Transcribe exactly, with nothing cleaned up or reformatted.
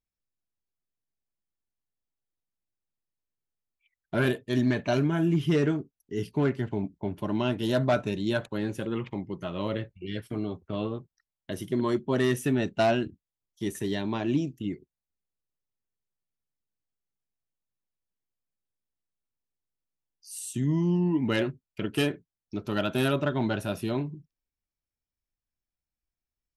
A ver, el metal más ligero es con el que fon- conforman aquellas baterías, pueden ser de los computadores, teléfonos, todo. Así que me voy por ese metal que se llama litio. Sí, bueno, creo que nos tocará tener otra conversación.